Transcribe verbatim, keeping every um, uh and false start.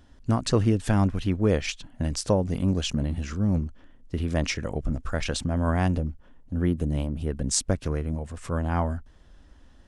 Not till he had found what he wished and installed the Englishman in his room did he venture to open the precious memorandum and read the name he had been speculating over for an hour.